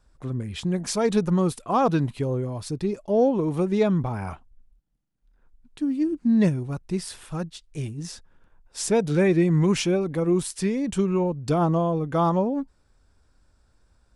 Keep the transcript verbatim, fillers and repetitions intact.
Proclamation excited the most ardent curiosity all over the Empire. "Do you know what this fudge is?" said Lady Mushel Garusti to Lord Darnall O'Garnell.